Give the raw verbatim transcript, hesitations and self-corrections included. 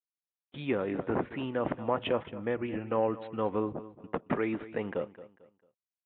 Kia is the scene of much of Mary Renault's novel The Praise Singer.